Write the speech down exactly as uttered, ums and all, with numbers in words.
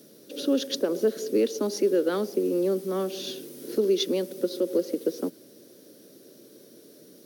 As pessoas que estamos a receber são cidadãos e nenhum de nós, felizmente, passou pela situação.